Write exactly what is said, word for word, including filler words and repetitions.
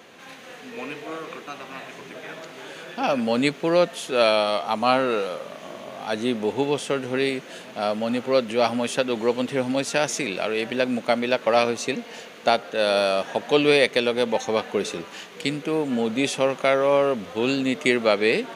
হ্যাঁ, মণিপুৰত আমাৰ আজি বহু বছৰ ধৰি মণিপুৰত যোৱা সমস্যাত উগ্ৰপন্থীৰ সমস্যা আছিল আৰু এইবিলাক মোকাবিলা কৰা হৈছিল। তাত সকলোৱে একেলগে বসবাস কৰিছিল, কিন্তু মোদী চৰকাৰৰ ভুল নীতিৰ বাবে